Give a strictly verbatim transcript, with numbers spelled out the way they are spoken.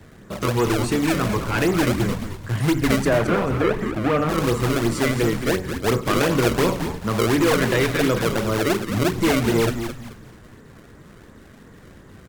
பத்தொன்பது விஷயங்களையும் நம்ம கடைபிடிக்கணும். கடைபிடிச்சாதான் வந்து இவ்வளவு நாள் நம்ம சொன்ன விஷயங்களுக்கு ஒரு பலன் இருக்கும். நம்ம வீடியோட டைட்டில்ல போட்ட மாதிரி நூத்தி ஐந்து